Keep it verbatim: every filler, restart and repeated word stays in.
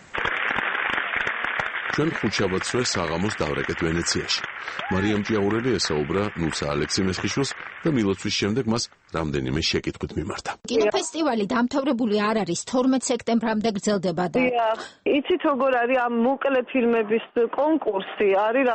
ჩვენ ხუთშაბათსვე საღამოს დავრეკეთ ვენეციაში. მარიამ ჭიაურელი ესაუბრა ნუცა ალექსი-მესხიშვილს და მილოცვის შემდეგ მას რამდენიმე შეკითხვით მიმართა. კინოფესტივალი დამთავრებული არ არის, თორმეტ სექტემბრამდე გრძელდება და იცით როგორ არის ამ მოკლე ფილმების კონკურსი, არის